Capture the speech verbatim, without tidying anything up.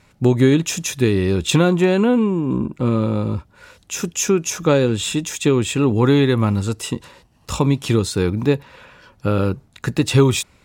목요일 추추데이예요. 지난주에는 어, 추추 추가열 씨, 추재호 씨를 월요일에 만나서 티, 텀이 길었어요. 근데 어, 그때 재호 씨